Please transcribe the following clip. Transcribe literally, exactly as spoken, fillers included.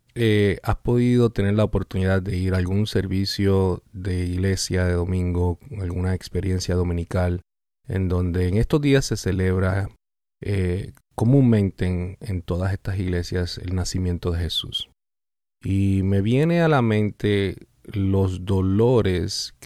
Eh, ¿has podido tener la oportunidad de ir a algún servicio de iglesia de domingo, alguna experiencia dominical, en donde en estos días se celebra eh, comúnmente en, en todas estas iglesias el nacimiento de Jesús? Y me viene a la mente los dolores